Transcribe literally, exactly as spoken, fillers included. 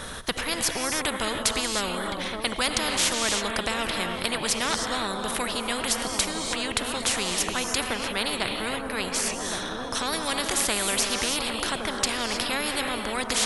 The prince ordered a boat to be lowered, and went on shore to look about him, and it was not long before he noticed the two beautiful trees, quite different from any that grew in Greece. Calling one of the sailors, he bade him cut them down and carry them on board the